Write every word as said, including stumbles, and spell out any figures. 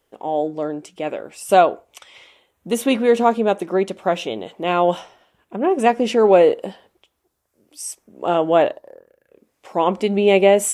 all learn together. So this week we were talking about the Great Depression. Now, I'm not exactly sure what uh, what prompted me, I guess,